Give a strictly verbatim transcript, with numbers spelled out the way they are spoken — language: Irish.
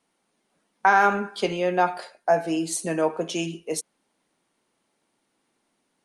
Am cinniúnach a bhí sna nóiméadaí is